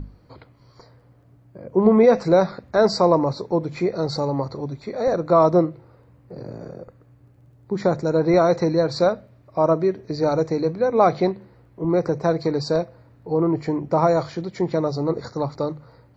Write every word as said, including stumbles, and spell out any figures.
Ümumiyyətlə, ən salamatı odur ki, ən salamatı odur ki, əgər qadın e, bu şərtlərə riayət eləyərsə, ara bir ziyarət eləyə bilər, lakin ümumiyyətlə tərk eləsə, onun üçün daha yaxşıdır, çünki ən azından ixtilafdan